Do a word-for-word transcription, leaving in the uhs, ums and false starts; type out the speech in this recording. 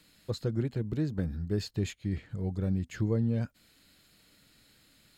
Остагрите Брисбен без тежки ограничувања